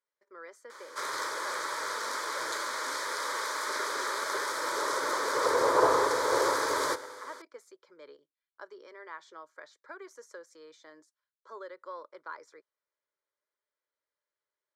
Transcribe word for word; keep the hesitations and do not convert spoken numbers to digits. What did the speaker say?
Marissa Bates. Advocacy Committee of the International Fresh Produce Association's Political Advisory